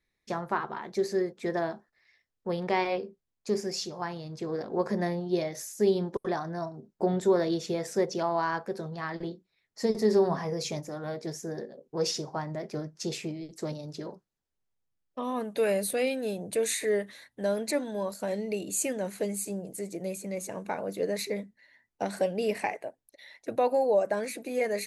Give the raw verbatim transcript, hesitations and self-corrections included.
想法吧，就是觉得我应该就是喜欢研究的，我可能也适应不了那种工作的一些社交啊，各种压力，所以最终我还是选择了就是我喜欢的，就继续做研究。哦，对，所以你就是能这么很理性的分析你自己内心的想法，我觉得是呃很厉害的。就包括我当时毕业的时